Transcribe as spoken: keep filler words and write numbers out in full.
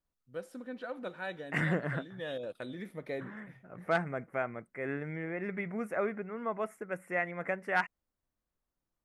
بس ما كانش افضل حاجه يعني، فاهم؟ خليني خليني في مكاني. فاهمك فاهمك اللي اللي بيبوظ قوي بنقول ما بص، بس يعني ما كانش احسن.